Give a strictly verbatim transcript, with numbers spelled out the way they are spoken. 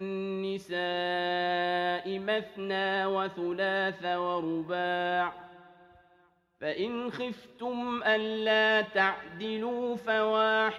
النساء مثنى وثلاث ورباع فإن خفتم ألا تعدلوا فواحدة